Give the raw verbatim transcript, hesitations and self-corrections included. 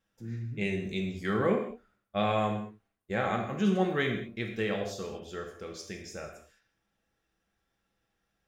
in in Europe. Um, yeah, I'm, I'm just wondering if they also observe those things that